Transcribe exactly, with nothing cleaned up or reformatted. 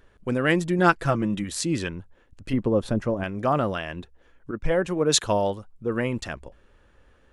When the rains do not come in due season, the people of central Anganaland repair to what is called the Rain Temple.